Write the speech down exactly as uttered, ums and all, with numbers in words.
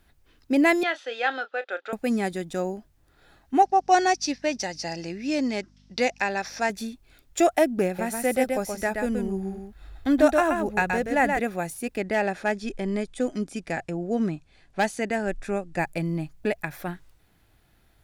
Mina míase yame ƒe tɔtrɔ ƒe nyadzɔdzɔwo. Mɔkpɔkpɔ na tsi ƒe dzadza le wuiene ɖe alafa dzi tso egbe va se ɖe kɔsida ƒe nuwuwu. Ŋdɔ aʋu abe blaadre vɔ asieke ɖe alafa dzi ene tso ŋdi ga ewo me va se ɖe ɣetrɔ ga ene kple afã.